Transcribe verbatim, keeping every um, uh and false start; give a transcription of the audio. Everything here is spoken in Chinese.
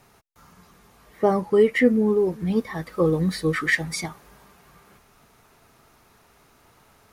返回至目录梅塔特隆所属上校。